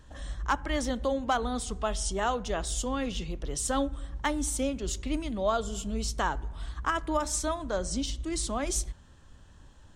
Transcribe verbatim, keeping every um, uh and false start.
apresentou um balanço parcial de ações de repressão a incêndios criminosos no estado. A atuação das instituições